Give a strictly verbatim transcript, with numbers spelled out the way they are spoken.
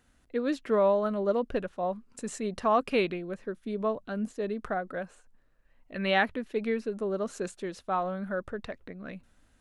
It was droll and a little pitiful to see tall Katy with her feeble, unsteady progress, and the active figures of the little sisters following her protectingly.